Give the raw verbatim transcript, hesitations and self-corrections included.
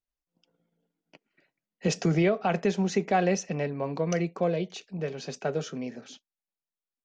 Estudió artes musicales en el Montgomery College de los Estados Unidos.